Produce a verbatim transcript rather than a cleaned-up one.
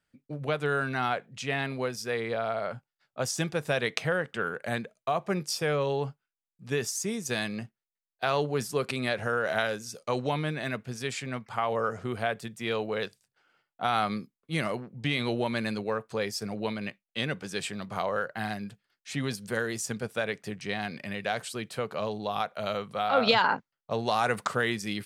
whether or not Jan was a uh, a sympathetic character. And up until this season, Elle was looking at her as a woman in a position of power who had to deal with, um, you know, being a woman in the workplace and a woman in a position of power. And she was very sympathetic to Jan. And it actually took a lot of, uh, oh, yeah, a lot of crazy